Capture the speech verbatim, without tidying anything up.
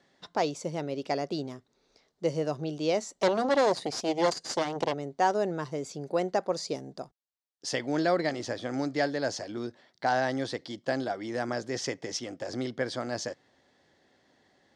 países de América Latina. Desde dos mil diez, el número de suicidios se ha incrementado en más del cincuenta por ciento. Según la Organización Mundial de la Salud, cada año se quitan la vida a más de setecientas mil personas.